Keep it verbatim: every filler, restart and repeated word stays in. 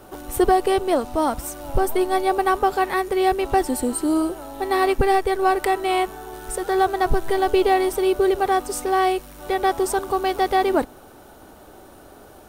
Sebagai Milpops, postingannya menampakkan antrian pipa susu menarik perhatian warganet setelah mendapatkan lebih dari seribu lima ratus like dan ratusan komentar dari warga.